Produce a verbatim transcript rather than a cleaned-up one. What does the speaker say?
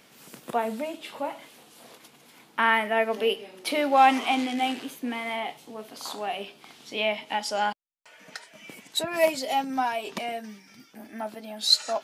by Rage Quit. And I got beat two one in the ninetieth minute with a sweaty. So yeah, that's that. So guys, um, my um my video stopped